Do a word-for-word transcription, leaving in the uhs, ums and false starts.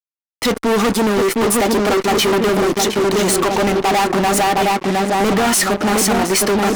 Před půl hodinou v podstatě protlačila dovnitř, protože s Kokonem padáku na zádech nebyla schopná sama vystoupat